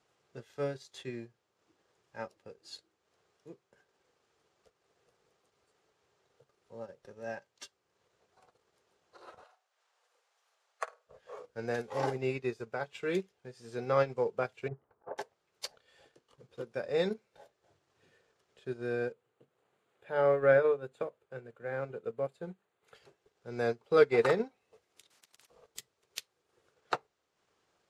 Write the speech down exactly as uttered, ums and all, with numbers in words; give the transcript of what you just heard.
the first two outputs like that, and then all we need is a battery. This is a nine volt battery. I'll plug that in to the power rail at the top and the ground at the bottom, and then plug it in,